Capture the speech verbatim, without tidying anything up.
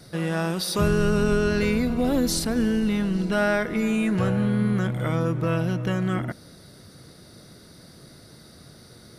يا صل وسلم دائما أبدا